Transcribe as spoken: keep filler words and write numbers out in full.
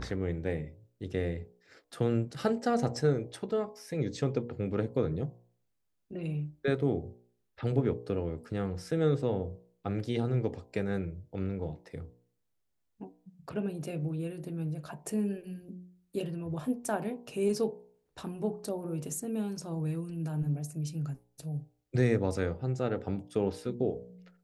질문인데 이게 전 한자 자체는 초등학생 유치원 때부터 공부를 했거든요. 네. 그래도 방법이 없더라고요. 그냥 쓰면서 암기하는 것밖에는 없는 것 같아요. 어, 그러면 이제 뭐 예를 들면 이제 같은 예를 들면 뭐 한자를 계속 반복적으로 이제 쓰면서 외운다는 말씀이신 거죠? 네, 맞아요. 한자를 반복적으로 쓰고